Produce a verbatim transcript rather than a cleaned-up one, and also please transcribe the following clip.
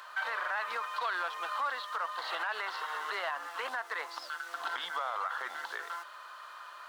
de radio con los mejores profesionales de Antena tres. ¡Viva la gente!